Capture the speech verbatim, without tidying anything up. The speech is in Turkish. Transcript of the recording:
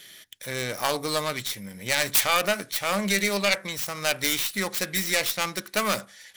e, algılama biçimi mi? Yani çağda, çağın gereği olarak mı insanlar değişti yoksa biz yaşlandık da mı